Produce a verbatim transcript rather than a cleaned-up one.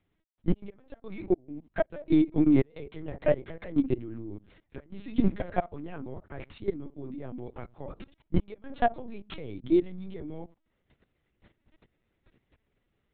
Nyingi macam ibu kata i umire Kenya kai kaka nyingi dulu. Ranyisi gin kaka Onyango Atieno Odhiambo Akoth. Nyingi macam gi K gin nyingi mo